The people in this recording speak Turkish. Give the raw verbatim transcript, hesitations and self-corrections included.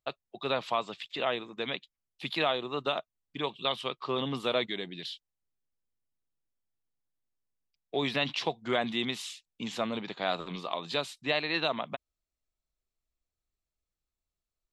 o kadar fazla fikir ayrılığı demek. Fikir ayrılığı da bir noktadan sonra kılığımız zarar görebilir. O yüzden çok güvendiğimiz insanları bir tek hayatımıza alacağız. Diğerleri de ama ben